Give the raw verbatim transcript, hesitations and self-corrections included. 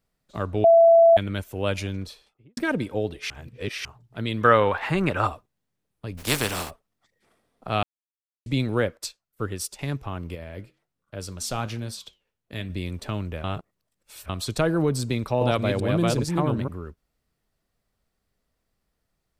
our boy and the myth, the legend. He's got to be old as shit. I mean, bro, hang it up. Like, give it up. Uh, being ripped for his tampon gag as a misogynist and being tone deaf. Um, so Tiger Woods is being called out by a women's empowerment group.